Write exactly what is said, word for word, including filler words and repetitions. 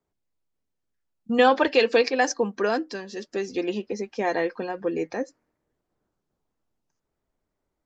No, porque él fue el que las compró, entonces pues yo le dije que se quedara él con las boletas.